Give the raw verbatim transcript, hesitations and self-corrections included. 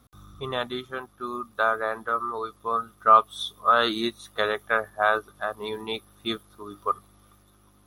In addition to the random weapon drops, each character has a unique fifth weapon.